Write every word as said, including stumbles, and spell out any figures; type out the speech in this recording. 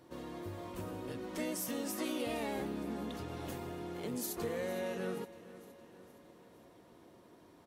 that this is the end instead of